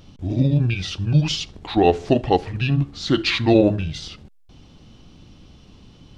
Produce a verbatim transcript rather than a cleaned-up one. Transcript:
Rumis mus, Crawfopathlin, Setchnormis.